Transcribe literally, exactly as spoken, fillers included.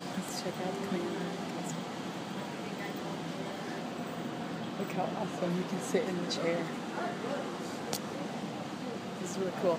Let's check out the Cleaner Castle. Look how awesome you can sit in the chair. This is really cool.